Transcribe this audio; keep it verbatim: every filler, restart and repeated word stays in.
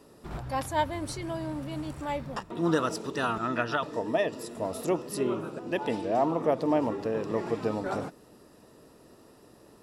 Ca să avem și noi un venit mai bun. Unde v-ați putea angaja? Comerț, construcții, depinde. Am lucrat în mai multe locuri de muncă.